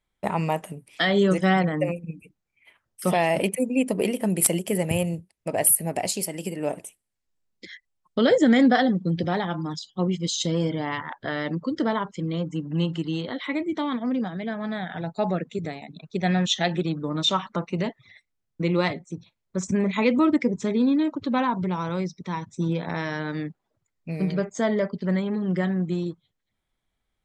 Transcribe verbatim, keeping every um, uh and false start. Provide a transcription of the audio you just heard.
عامة. ايوه ذكريات فعلا. زمان دي. تحفه. فانت قولي لي، طب ايه اللي كان بيسليكي زمان ما بقاش ما بقاش يسليكي دلوقتي؟ والله زمان بقى لما كنت بلعب مع صحابي في الشارع، آه، لما كنت بلعب في النادي بنجري، الحاجات دي طبعا عمري ما اعملها وانا على كبر كده، يعني اكيد انا مش هجري وانا شحطه كده دلوقتي. بس من الحاجات برضه كانت بتسليني ان انا كنت بلعب بالعرايس بتاعتي. آم، كنت امم. بتسلى، كنت بنيمهم جنبي.